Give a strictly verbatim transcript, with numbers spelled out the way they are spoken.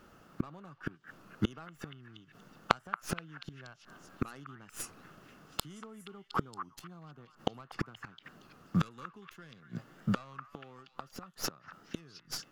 まもなくにばん線に浅草行きが参ります。黄色いブロックの内側でお待ちください。The local train bound for Asakusa is